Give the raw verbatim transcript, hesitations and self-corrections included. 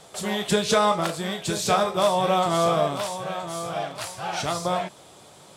میکشم از این که سر دارم شبم